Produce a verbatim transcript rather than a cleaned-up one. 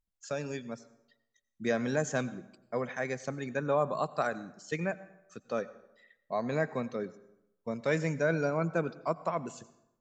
ساين ويف مثلا بيعمل لها سامبلنج. اول حاجه السامبلنج ده اللي هو بقطع السيجنال في التايم واعمل لها كوانتايزنج. كوانتايزنج ده اللي هو انت بتقطع بس